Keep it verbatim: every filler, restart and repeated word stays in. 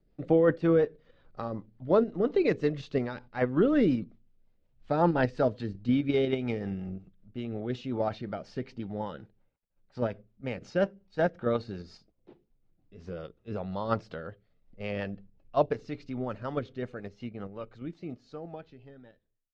forward to it. Um, one one thing that's interesting, I, I really found myself just deviating and being wishy-washy about sixty-one. It's like, man, Seth Seth Gross is is a is a monster, and up at sixty-one, how much different is he going to look? Because we've seen so much of him at